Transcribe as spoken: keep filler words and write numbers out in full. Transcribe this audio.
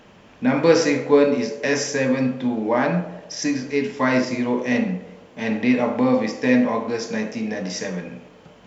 Number sequence is S seven two one, six eight five Zero N and Date of birth is ten August nineteen ninety seven.